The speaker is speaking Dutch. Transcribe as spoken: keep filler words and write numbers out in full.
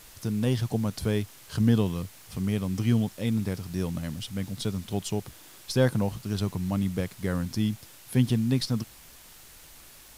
Met een negen komma twee gemiddelde van meer dan driehonderdeenendertig deelnemers. Daar ben ik ontzettend trots op. Sterker nog, er is ook een money back guarantee. Vind je niks na